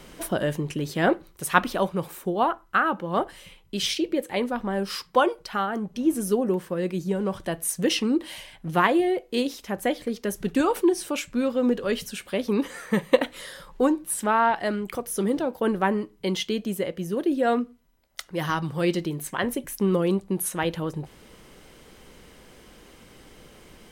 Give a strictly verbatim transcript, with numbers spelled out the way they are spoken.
veröffentliche. Das habe ich auch noch vor, aber ich schiebe jetzt einfach mal spontan diese Solo-Folge hier noch dazwischen, weil ich tatsächlich das Bedürfnis verspüre, mit euch zu sprechen. Und zwar ähm, kurz zum Hintergrund, wann entsteht diese Episode hier? Wir haben heute den zwanzigsten neunten zweitausend.